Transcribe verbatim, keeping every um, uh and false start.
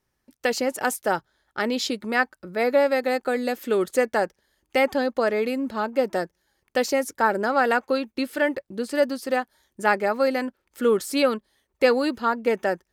तशेंच आसता आनी शिगम्याक वेगळे वेगळे कडले फ्लोट्स येतात ते थंय परेडीन भाग घेतात तशेंच कार्नवालाकूय डिफरंट दुसऱ्या दुसऱ्या जाग्या वयल्यान फ्लोट्स येवन तेवूय भाग घेतात